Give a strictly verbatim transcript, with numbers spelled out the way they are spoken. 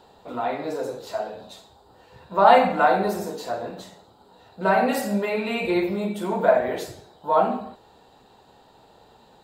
blindness as a challenge. Why blindness is a challenge? Blindness mainly gave me two barriers. One,